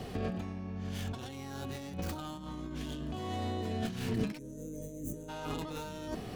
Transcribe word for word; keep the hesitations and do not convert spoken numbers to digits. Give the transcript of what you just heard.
rien d'étrange que les arbres